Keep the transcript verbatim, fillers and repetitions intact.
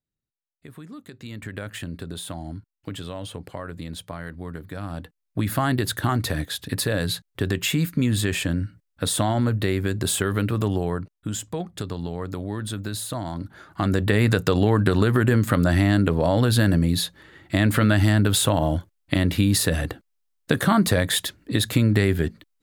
If we look at the introduction to the psalm, which is also part of the inspired Word of God, we find its context. It says, "To the chief musician, a psalm of David, the servant of the Lord, who spoke to the Lord the words of this song on the day that the Lord delivered him from the hand of all his enemies and from the hand of Saul, and he said." The context is King David.